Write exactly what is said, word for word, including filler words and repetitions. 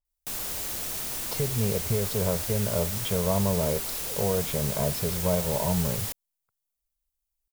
Tibni appears to have been of Jerahmeelite origin as his rival Omri.